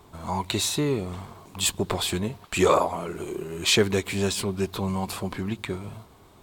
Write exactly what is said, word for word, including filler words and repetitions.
encaissé, euh, disproportionné. Puis alors, le chef d'accusation de détournement de fonds publics... Euh,